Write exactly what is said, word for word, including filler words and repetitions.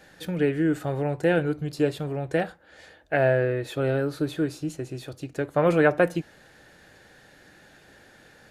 que j'avais vu, enfin volontaire, une autre mutilation volontaire, euh, sur les réseaux sociaux aussi, ça c'est sur TikTok. Enfin moi je regarde pas TikTok.